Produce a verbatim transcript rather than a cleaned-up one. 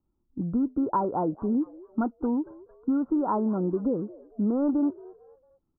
DPIIT ಮತ್ತು ಕ್ಯೂಸಿಐನೊಂದಿಗೆ made in